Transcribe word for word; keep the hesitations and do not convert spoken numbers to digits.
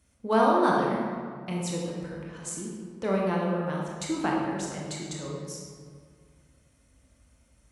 "Well, mother," answered the pert hussy, throwing out of her mouth two vipers and two toads.